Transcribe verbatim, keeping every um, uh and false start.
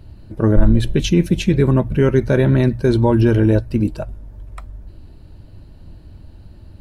I programmi specifici devono prioritariamente svolgere le attività.